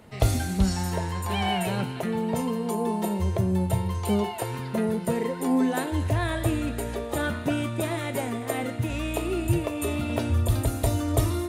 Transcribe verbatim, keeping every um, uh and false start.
Maafku untukmu berulang kali, tapi tiada arti.